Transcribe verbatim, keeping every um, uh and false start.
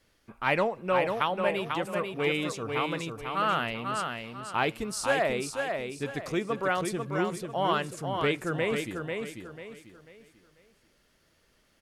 I don't know I don't how know many how different many ways different or how many, or times, how many times I can say, I can say that the Cleveland that Browns, the Cleveland have, Browns moved have moved on from, from Baker, Mayfield. Baker Mayfield.